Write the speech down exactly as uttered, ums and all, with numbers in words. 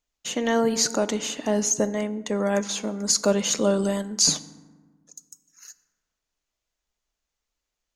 Traditionally Scottish, as the name derives from the Scottish Lowlands.